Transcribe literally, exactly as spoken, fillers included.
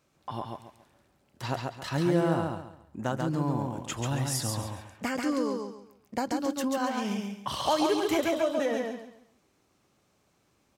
아, 다, 다이야, 나도 너 좋아했어. 나도, 나도 너 좋아해. 어, 이름은 대단한데.